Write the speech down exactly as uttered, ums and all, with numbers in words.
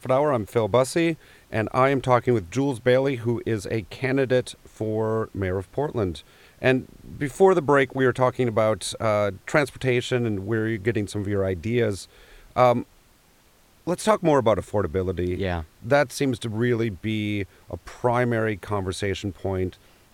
Hour. I'm Phil Bussey, and I am talking with Jules Bailey, who is a candidate for mayor of Portland. And before the break, we were talking about uh, transportation and where you're getting some of your ideas. Um, let's talk more about affordability. Yeah. That seems to really be a primary conversation point